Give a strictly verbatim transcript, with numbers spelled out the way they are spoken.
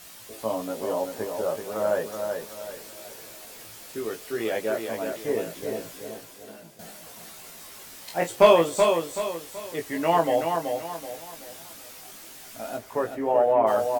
The phone that we all picked up. Right. Right. Two or three I got from my kids. Yeah. I suppose if you're normal, uh, of course you all are,